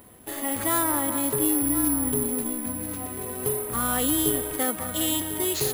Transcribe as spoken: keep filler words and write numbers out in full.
हजार दिन आई तब एक